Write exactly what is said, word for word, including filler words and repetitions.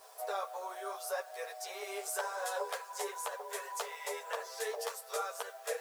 С тобою заперти, заперти, заперти наши чувства, заперти.